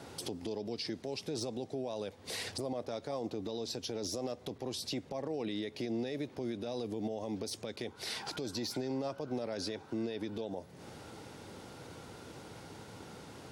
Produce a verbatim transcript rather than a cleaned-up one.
Вступ до робочої пошти заблокували. Зламати акаунти вдалося через занадто прості паролі, які не відповідали вимогам безпеки. Хто здійснив напад, наразі невідомо.